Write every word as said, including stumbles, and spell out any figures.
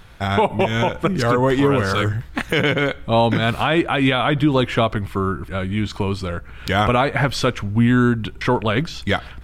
Uh, oh, yeah, you are what you wear. Oh man, I, I yeah I do like shopping for uh, used clothes there. Yeah, but I have such weird short legs. Yeah,